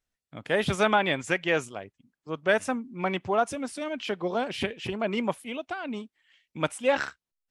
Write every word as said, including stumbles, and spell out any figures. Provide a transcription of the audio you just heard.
אוקיי? שזה מעניין, זה גזלייטינג. זאת בעצם מניפולציה מסוימת שגורם, ש, שאם אני מפעיל אותה, אני מצליח